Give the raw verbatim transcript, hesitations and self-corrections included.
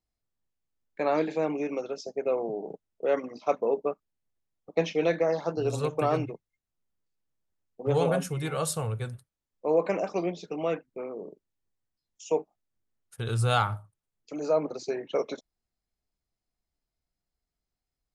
كان عامل لي فيها مدير مدرسة كده و... ويعمل حبة قبة. ما كانش بينجح أي حد غير لما بالظبط يكون كده. عنده طب هو ما وبياخد كانش عنده. مدير اصلا ولا كده؟ هو كان آخره بيمسك المايك آه، الصبح في الاذاعه. في الإذاعة المدرسية، مش عارف